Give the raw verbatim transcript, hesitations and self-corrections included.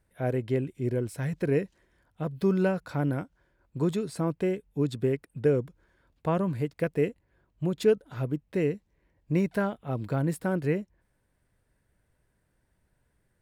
ᱟᱨᱮᱜᱮᱞ ᱤᱨᱟᱹᱞ ᱥᱟᱹᱦᱤᱛ ᱨᱮ ᱟᱵᱽᱫᱩᱞᱞᱟᱦ ᱠᱷᱟᱱᱼᱟᱜ ᱜᱩᱡᱩᱜ ᱥᱟᱣᱛᱮ ᱩᱡᱽᱵᱮᱠ ᱫᱟᱹᱵᱽ ᱯᱟᱨᱚᱢ ᱦᱮᱡ ᱠᱟᱛᱮ ᱢᱩᱪᱟᱹᱫ ᱦᱟᱹᱵᱤᱡᱛᱮ ᱱᱤᱛᱟᱜ ᱟᱯᱷᱜᱟᱱᱤᱥᱛᱟᱱ ᱨᱮ